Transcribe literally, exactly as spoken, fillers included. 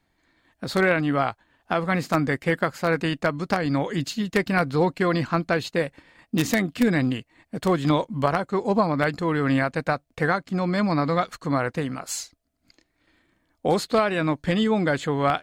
それらにはアフガニスタンで計画されていた部隊の一時的な増強に反対してにせんきゅうねんに当時のバラク・オバマ大統領に宛てた手書きのメモなどが含まれています。オーストラリアのペニー・ウォン外相は